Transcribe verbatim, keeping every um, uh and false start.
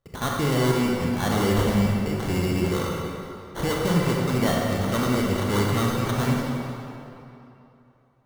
Popularity and adoration is due to the Hilton history that is some of the historical content